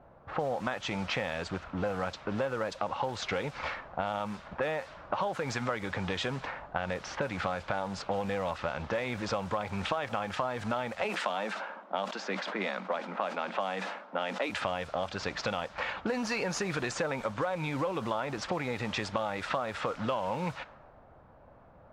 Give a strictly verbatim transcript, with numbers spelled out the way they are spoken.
Four matching chairs with leatherette, leatherette upholstery. Um, the whole thing's in very good condition, and it's thirty-five pounds or near offer. And Dave is on Brighton five nine five, nine eight five after six p m Brighton five nine five, nine eight five after six tonight. Lindsay and Seaford is selling a brand new roller blind. It's forty-eight inches by five foot long.